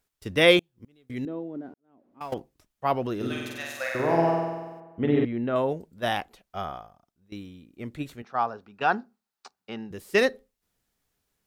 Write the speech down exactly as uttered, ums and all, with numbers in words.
today, many of you know, and I'll probably allude to this later on, many of you know that uh, the impeachment trial has begun in the Senate.